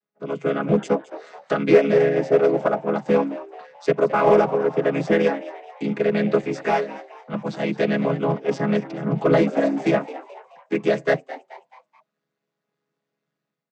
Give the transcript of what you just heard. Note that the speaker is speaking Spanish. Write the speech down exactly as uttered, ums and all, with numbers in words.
no suena mucho. También eh, se redujo la población, se propagó la pobreza y la miseria, incremento fiscal. Bueno, pues ahí tenemos, ¿no?, esa mezcla, ¿no?, con la diferencia de que hasta